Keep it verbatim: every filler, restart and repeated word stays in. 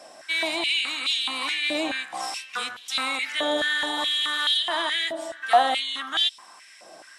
Gittiler gelme